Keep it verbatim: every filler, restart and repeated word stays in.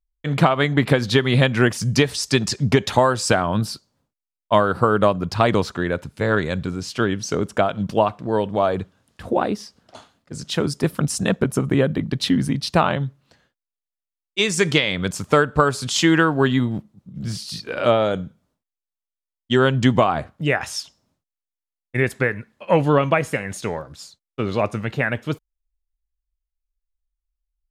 incoming because Jimi Hendrix's distant guitar sounds are heard on the title screen at the very end of the stream, so it's gotten blocked worldwide twice because it shows different snippets of the ending to choose each time. Is a game. It's a third-person shooter where you uh, you're in Dubai. Yes, and it's been overrun by sandstorms, so there's lots of mechanics with